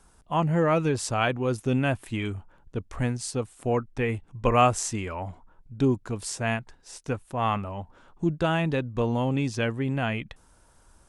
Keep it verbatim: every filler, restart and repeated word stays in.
On her other side was the nephew, the Prince of Forte Braccio, Duke of Sant Stefano, who dined at Belloni's every night.